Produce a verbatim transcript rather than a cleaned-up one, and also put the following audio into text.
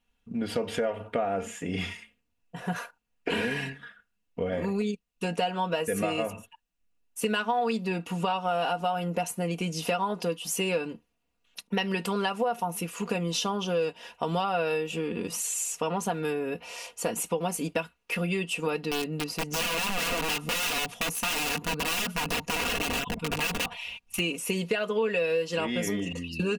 ne s'observe pas assez. Ouais, Oui, totalement. Bah, c'est c'est marrant. c'est marrant, oui, de pouvoir euh, avoir une personnalité différente. Tu sais, euh, même le ton de la voix. Enfin, c'est fou comme il change. euh. Enfin, moi, euh, je c'est- vraiment ça me ça c'est pour moi c'est hyper curieux, tu vois, de, de se dire ah, ma voix en français elle est un peu grave, dans ta voix, elle est un peu grave. Enfin, c'est c'est hyper drôle. euh, J'ai Oui, l'impression que oui, c'est oui.